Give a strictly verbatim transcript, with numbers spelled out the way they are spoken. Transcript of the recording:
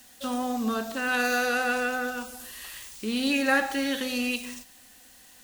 son moteur. Il atterrit